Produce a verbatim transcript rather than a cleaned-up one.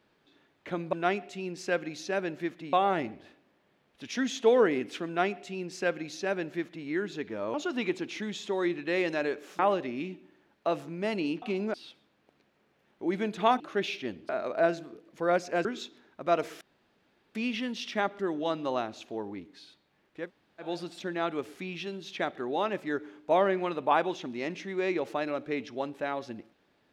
nineteen seventy-seven, fifty combined. It's a true story. It's from nineteen seventy-seven, fifty years ago. I also think it's a true story today in that it's the reality of many kings. We've been talking Christians, uh, as for us as about Ephesians chapter one the last four weeks. If you have Bibles, let's turn now to Ephesians chapter one. If you're borrowing one of the Bibles from the entryway, you'll find it on page one thousand